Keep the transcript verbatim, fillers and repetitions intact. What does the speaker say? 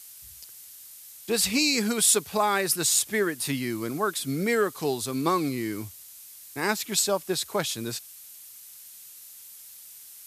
Does he who supplies the Spirit to you and works miracles among you, now ask yourself this question, this